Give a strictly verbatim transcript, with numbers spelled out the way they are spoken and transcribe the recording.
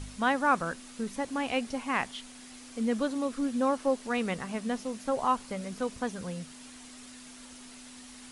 my Robert, who set my egg to hatch, in the bosom of whose Norfolk raiment I have nestled so often and so pleasantly.